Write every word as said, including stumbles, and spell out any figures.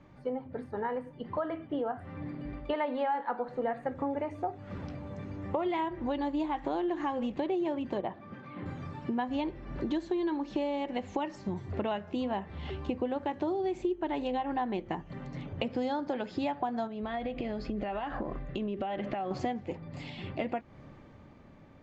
acciones personales y colectivas que la llevan a postularse al Congreso? Hola, buenos días a todos los auditores y auditoras. Más bien, yo soy una mujer de esfuerzo, proactiva, que coloca todo de sí para llegar a una meta. Estudié odontología cuando mi madre quedó sin trabajo y mi padre estaba ausente. El